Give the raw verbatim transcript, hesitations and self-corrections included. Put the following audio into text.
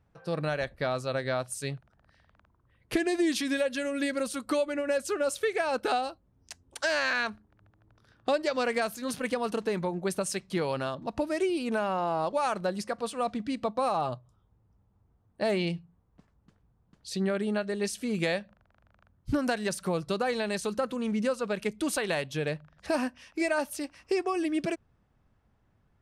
tornare a casa, ragazzi. Che ne dici di leggere un libro su come non essere una sfigata? Ah. Andiamo, ragazzi, non sprechiamo altro tempo con questa secchiona. Ma poverina, guarda, gli scappa solo la pipì, papà. Ehi, signorina delle sfighe? Non dargli ascolto, Dylan è soltanto un invidioso perché tu sai leggere. Ah, grazie, i bolli mi pre...